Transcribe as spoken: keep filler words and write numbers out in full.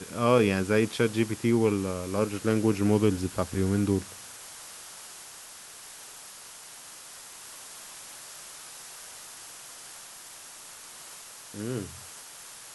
اه يعني زي تشات جي بي تي واللارج لانجوج مودلز بتاعت اليومين دول. امم